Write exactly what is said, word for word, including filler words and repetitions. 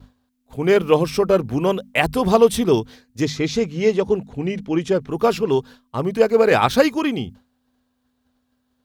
খুনের রহস্যটার বুনন এত ভালো ছিল যে শেষে গিয়ে যখন খুনির পরিচয় প্রকাশ হল, আমি তো একেবারে আশাই করিনি!